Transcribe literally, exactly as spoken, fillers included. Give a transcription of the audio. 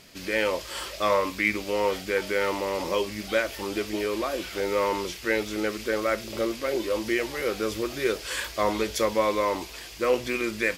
Damn, um, be the ones that damn um, hold you back from living your life and um, experiencing everything life is gonna bring you. I'm being real. That's what it is. Um, they talk about um, don't do this, that